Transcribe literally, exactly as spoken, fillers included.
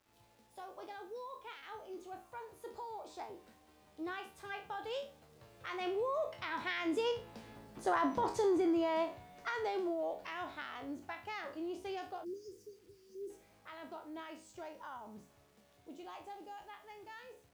So we're going to walk out into a front support shape. Nice tight body, and then walk our hands in, so our bottom's in the air, and then walk our hands back out. Can you see I've got nice hands and I've got nice straight arms? Would you like to have a go at that then, guys?